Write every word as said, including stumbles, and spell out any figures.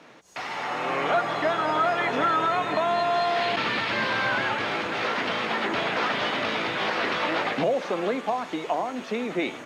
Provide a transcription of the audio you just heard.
Let's get ready to rumble! Molson Leaf Hockey on T V.